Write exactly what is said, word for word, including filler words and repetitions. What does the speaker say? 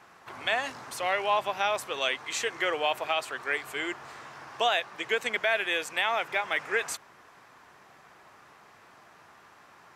Meh, sorry Waffle House, but like, you shouldn't go to Waffle House for great food. But the good thing about it is now I've got my grits